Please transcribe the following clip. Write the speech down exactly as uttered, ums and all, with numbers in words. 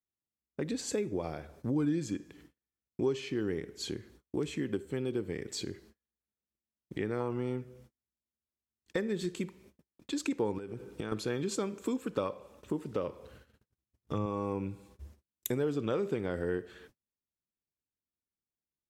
Like, just say why. What is it? What's your answer? What's your definitive answer? You know what I mean? And then just keep, just keep on living. You know what I'm saying? Just some food for thought. Food for thought. Um, and there was another thing I heard.